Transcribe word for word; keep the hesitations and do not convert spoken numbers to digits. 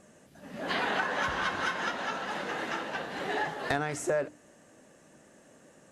And I said,